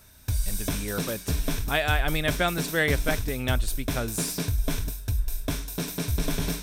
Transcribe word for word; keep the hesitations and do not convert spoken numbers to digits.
end of year. But I, I, I mean, I found this very affecting, not just because